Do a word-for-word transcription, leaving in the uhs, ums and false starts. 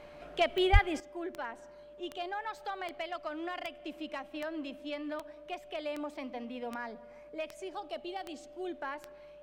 que pida disculpas y que no nos tome el pelo con una rectificación diciendo que es que le hemos entendido mal. Le exijo que pida disculpas